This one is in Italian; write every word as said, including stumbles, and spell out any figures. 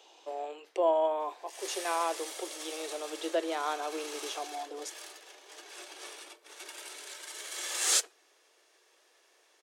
un po' ho cucinato un pochino, io sono vegetariana, quindi diciamo devo